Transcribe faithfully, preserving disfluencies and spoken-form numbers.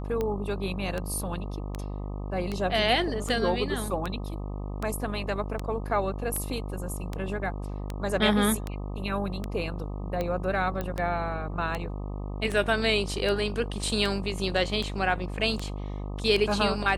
pro videogame era do Sonic. Daí ele já vinha é, com o logo do Sonic. Mas também dava pra colocar outras fitas, assim, pra jogar. Mas a minha uhum. vizinha tinha o Nintendo. Daí eu adorava jogar Mario. Exatamente. Eu lembro que tinha um vizinho da gente que morava em frente, que ele uhum. tinha o Mario